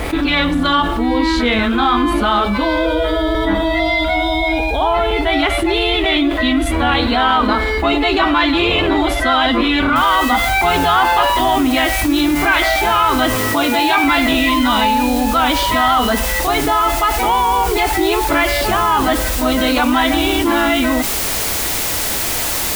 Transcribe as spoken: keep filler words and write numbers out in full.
В запущенном саду, ой, да я с миленьким стояла, ой, да я малину собирала, ой, да потом я с ним прощалась, ой, да я малиной угощалась, ой, да потом я с ним прощалась, ой, да я малиною.